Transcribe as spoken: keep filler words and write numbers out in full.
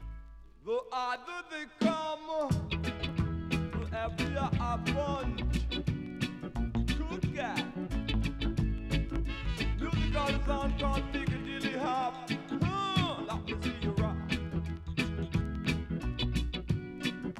The harder they come, the heavier a punch. Good guy. Musical sound called Piccadilly Hop. Huh, let me see you rock.